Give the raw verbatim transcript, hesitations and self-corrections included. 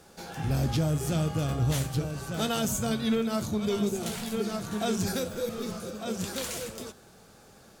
لجن زدن ها. من اصلا اینو نخونده بودم. از